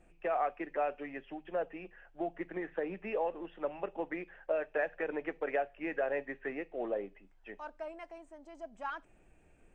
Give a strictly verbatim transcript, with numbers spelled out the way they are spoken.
क्या आखिरकार जो ये सूचना थी वो कितनी सही थी, और उस नंबर को भी ट्रेस करने के प्रयास किए जा रहे हैं जिससे ये कॉल आई थी। और कहीं ना कहीं संजय जब जांच